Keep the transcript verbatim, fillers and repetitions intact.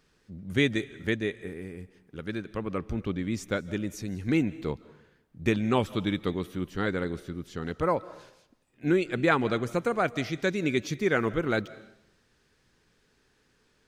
vede, vede, eh, la vede proprio dal punto di vista dell'insegnamento del nostro diritto costituzionale, della Costituzione. Però noi abbiamo da quest'altra parte i cittadini che ci tirano per la